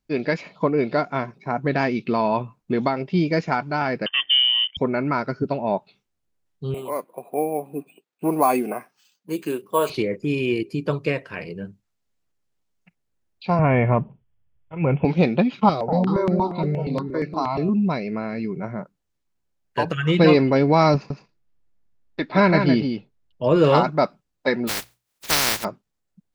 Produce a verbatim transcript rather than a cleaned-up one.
อื่นก็คนอื่นก็อ่ะชาร์จไม่ได้อีกรอหรือบางที่ก็ชาร์จได้แต่คนนั้นมาก็คือต้องออกอืมก็โอ้โหวุ่นวายอยู่นะนี่คือข้อเสียที่ที่ต้องแก้ไขนะใช่ครับเหมือนผมเห็นได้ข่าวว่าแว่วๆว่าจะมีรถไฟฟ้ารุ่นใหม่มาอยู่นะฮะแต่ตอนนี้เคลมไว้ว่าสิบห้านาทีอ๋อเหรอชาร์จแบบเต็มเลยครับ